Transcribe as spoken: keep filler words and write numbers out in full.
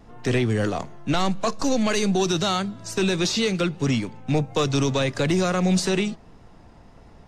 திரை விழலாம். நாம் பக்குவம் அடையும் போதுதான் சில விஷயங்கள் புரியும். முப்பது ரூபாய் கடிகாரமும் சரி,